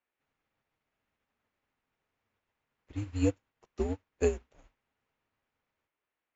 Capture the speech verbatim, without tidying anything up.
Привет, кто это?